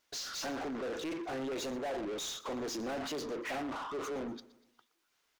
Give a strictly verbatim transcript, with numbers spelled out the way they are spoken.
s'han convertit en llegendàries com les imatges de Camp Profund.